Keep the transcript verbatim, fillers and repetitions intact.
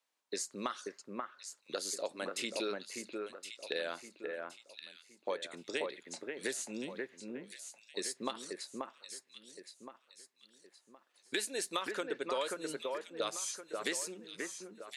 ist Macht. Ist Macht. Das ist auch mein das Titel, auch mein Titel der, der heutigen Predigt. Wissen, Wissen ist Macht. Ist Macht. Ist Macht. Wissen ist Macht könnte bedeuten, dass Wissen